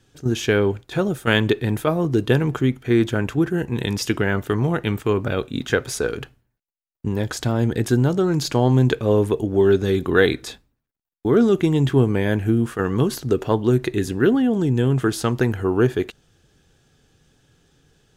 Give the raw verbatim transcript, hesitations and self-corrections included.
To the show, tell a friend, and follow the Denim Creek page on Twitter and Instagram for more info about each episode. Next time, it's another installment of Were They Great? We're looking into a man who, for most of the public, is really only known for something horrific